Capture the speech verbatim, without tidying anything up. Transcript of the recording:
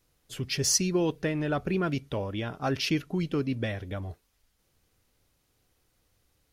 Successivo ottenne la prima vittoria al Circuito di Bergamo.